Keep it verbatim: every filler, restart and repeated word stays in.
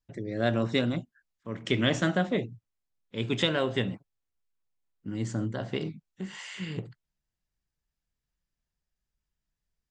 te voy a dar las opciones, porque no es Santa Fe. Escucha las opciones. No es Santa Fe.